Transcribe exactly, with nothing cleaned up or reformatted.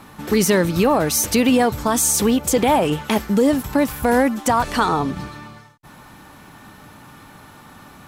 Reserve your Studio Plus suite today at live preferred dot com.